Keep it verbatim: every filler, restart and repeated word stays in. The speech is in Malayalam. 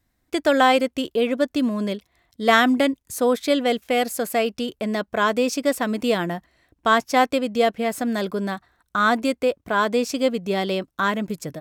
ആയിരത്തിതൊള്ളായിരത്തിഎഴുപത്തിമൂന്നിൽ ലാംപ്ടൺ സോഷ്യൽ വെൽഫെയർ സൊസൈറ്റി എന്ന പ്രാദേശിക സമിതിയാണ് പാശ്ചാത്യ വിദ്യാഭ്യാസം നൽകുന്ന ആദ്യത്തെ പ്രാദേശിക വിദ്യാലയം ആരംഭിച്ചത്.